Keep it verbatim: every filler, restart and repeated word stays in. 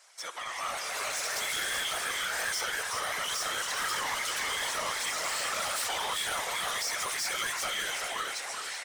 A Panamá, donde las reuniones necesarias para analizar el proyecto de momento finalizado aquí. Foro ya una visita oficial a Italia el jueves.